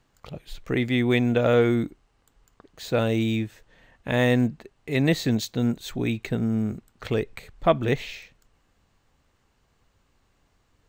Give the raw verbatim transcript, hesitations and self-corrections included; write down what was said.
Close the preview window, click save, and in this instance we can click publish,